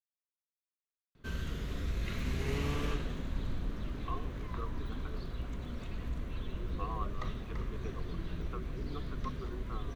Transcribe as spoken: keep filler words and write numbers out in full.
اه بالظبط كده اه انا كده كده برضه انت بتحس نفسك برضه ان انت